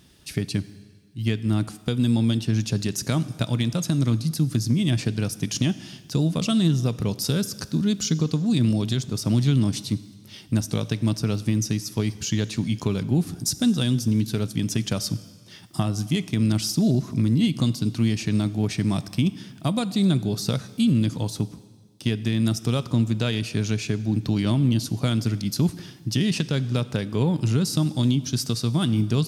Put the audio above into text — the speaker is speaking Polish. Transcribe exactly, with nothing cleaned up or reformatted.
świecie. Jednak w pewnym momencie życia dziecka ta orientacja na rodziców zmienia się drastycznie, co uważany jest za proces, który przygotowuje młodzież do samodzielności. Nastolatek ma coraz więcej swoich przyjaciół i kolegów, spędzając z nimi coraz więcej czasu. A z wiekiem nasz słuch mniej koncentruje się na głosie matki, a bardziej na głosach innych osób. Kiedy nastolatkom wydaje się, że się buntują, nie słuchając rodziców, dzieje się tak dlatego, że są oni przystosowani do